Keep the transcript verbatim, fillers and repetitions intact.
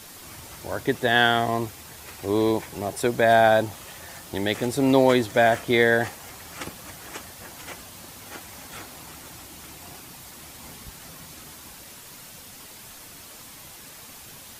Work it down. Ooh, not so bad. You're making some noise back here.